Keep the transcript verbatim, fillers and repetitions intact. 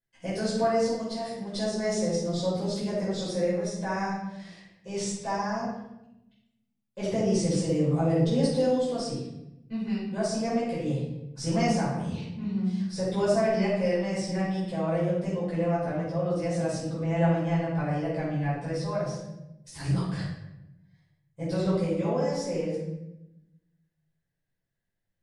Entonces, por eso muchas, muchas veces nosotros, fíjate, nuestro cerebro está, está, él te dice el cerebro, a ver, yo ya estoy a gusto así, Ujú, yo así ya me crié, así me desarrollé. ujú, O sea, tú vas a venir a quererme decir a mí que ahora yo tengo que levantarme todos los días a las cinco y media de la mañana para ir a caminar tres horas. Estás loca. Entonces, lo que yo voy a hacer es